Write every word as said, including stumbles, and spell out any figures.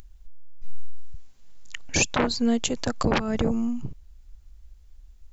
что значит аквариум